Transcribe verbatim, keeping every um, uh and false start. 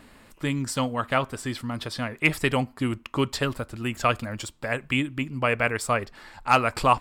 things don't work out this season for Manchester United, if they don't do a good tilt at the league title and are just be- beaten by a better side, a la Klopp